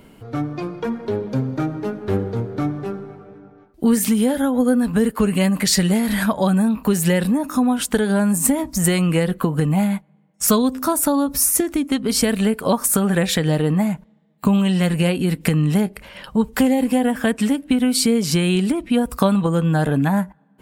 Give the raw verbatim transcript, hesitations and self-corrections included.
Үзлияр авылын бер күргән кешеләр аның күзләрне камаштырган зәп-зәңгәр күгенә, савытка салып сөт итеп эчәрлек аксыл рәшәләренә, күңелләргә иркенлек, үпкәләргә рәхәтлек бирүче җәелеп яткан болыннарына,